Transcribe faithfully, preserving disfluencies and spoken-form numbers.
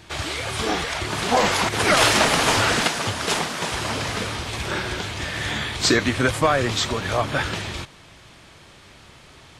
Saved you for the firing squad, Harper.